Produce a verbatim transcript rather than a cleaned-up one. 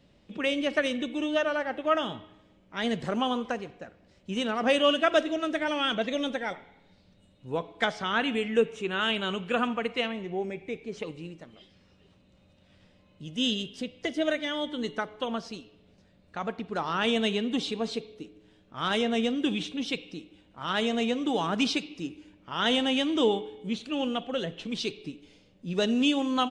ఇప్పుడు ఏం చేస్తాడు? ఎందుకు గురువుగారు అలా కట్టుకోవడం? ఆయన ధర్మం అంతా చెప్తారు. ఇది నలభై రోజులుగా బతికున్నంతకాలమా? బతికున్నంతకాలం. ఒక్కసారి వెళ్ళొచ్చినా ఆయన అనుగ్రహం పడితే ఏమైంది? ఓ మెట్టి ఎక్కేసావు జీవితంలో. ఇది చిట్ట చివరికి ఏమవుతుంది? తత్వమసి. కాబట్టి ఇప్పుడు ఆయన యందు శివశక్తి, ఆయన యందు విష్ణుశక్తి, ఆయన యందు ఆదిశక్తి, ఆయన యందు విష్ణు ఉన్నప్పుడు లక్ష్మీశక్తి, ఇవన్నీ ఉన్న